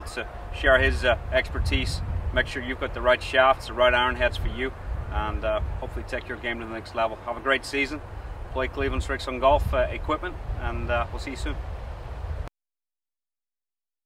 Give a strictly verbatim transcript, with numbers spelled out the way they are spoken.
to share his uh, expertise, make sure you've got the right shafts, the right iron heads for you, and uh, hopefully take your game to the next level. Have a great season, play Cleveland Strixon Golf uh, equipment, and uh, we'll see you soon.